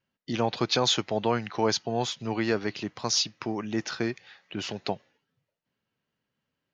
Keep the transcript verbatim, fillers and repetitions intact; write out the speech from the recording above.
Il entretient cependant une correspondance nourrie avec les principaux lettrés de son temps.